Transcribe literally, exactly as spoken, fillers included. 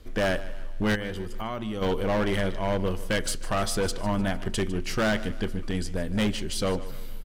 that. Whereas with audio, it already has all the effects processed on that particular track and different things of that nature. So